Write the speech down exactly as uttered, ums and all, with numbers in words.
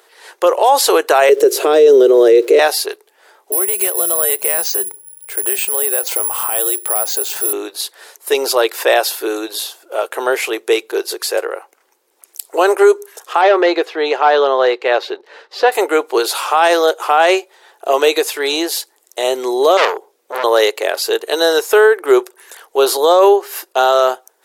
but also a diet that's high in linoleic acid. Where do you get linoleic acid? Traditionally, that's from highly processed foods, things like fast foods, uh, commercially baked goods, et cetera. One group, high omega three, high linoleic acid. Second group was high, high omega threes and low linoleic acid. And then the third group was low uh,